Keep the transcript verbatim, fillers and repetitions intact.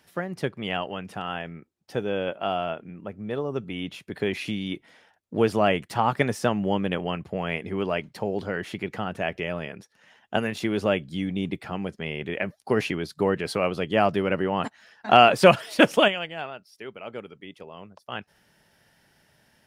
friend took me out one time to the uh like middle of the beach because she was like talking to some woman at one point who would like told her she could contact aliens. And then she was like, you need to come with me. And of course she was gorgeous. So I was like, yeah, I'll do whatever you want. uh, so just like, like, yeah, I'm not stupid. I'll go to the beach alone. It's fine.